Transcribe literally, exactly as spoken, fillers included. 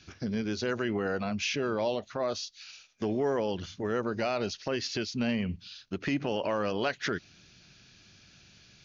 and it is everywhere. And I'm sure all across the world, wherever God has placed his name, the people are electric